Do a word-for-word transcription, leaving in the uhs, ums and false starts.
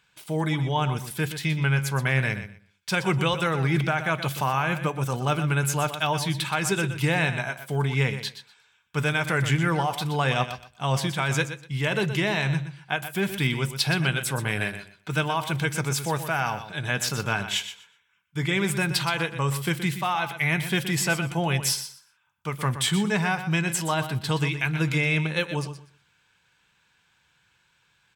forty-one with fifteen minutes remaining. Tech would build their lead back out to five, but with eleven minutes left, L S U ties it again at forty-eight. But then after a Junior Lofton layup, L S U ties it yet again at fifty with ten minutes remaining. But then Lofton picks up his fourth foul and heads to the bench. The game is then tied at both fifty-five and fifty-seven points, but from two and a half minutes left until the end of the game, it was...